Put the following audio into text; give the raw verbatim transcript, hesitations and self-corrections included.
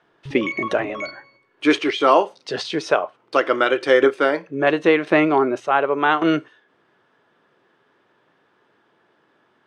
feet in diameter. Just yourself? Just yourself. It's like a meditative thing? Meditative thing on the side of a mountain.